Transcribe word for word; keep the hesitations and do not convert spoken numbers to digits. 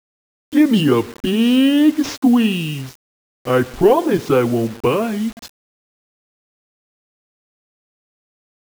Give me a big squeeze. I promise I won't bite.